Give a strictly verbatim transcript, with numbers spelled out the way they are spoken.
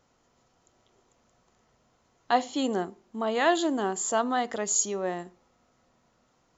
афина моя жена самая красивая